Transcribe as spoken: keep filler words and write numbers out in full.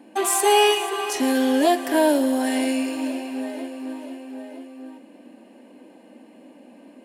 To look away.